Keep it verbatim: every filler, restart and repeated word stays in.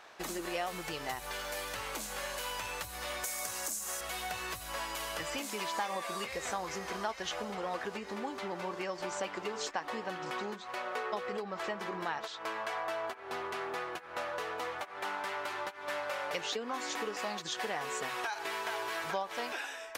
Gabriel Medina. Assim que listaram a publicação, os internautas comemoram. Acredito muito no amor deles e sei que Deus está cuidando de tudo, opinou uma fã de Bruno Mars. Encheu nossos corações de esperança. Votem,